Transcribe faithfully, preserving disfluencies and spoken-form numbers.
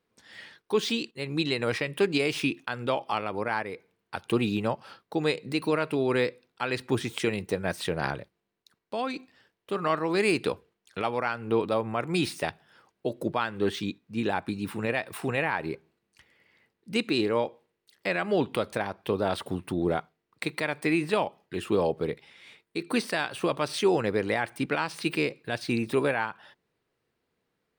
Così nel millenovecentodieci andò a lavorare a Torino come decoratore all'Esposizione Internazionale. Poi tornò a Rovereto, lavorando da un marmista, occupandosi di lapidi funera- funerarie. De Pero era molto attratto dalla scultura, che caratterizzò le sue opere, e questa sua passione per le arti plastiche la si ritroverà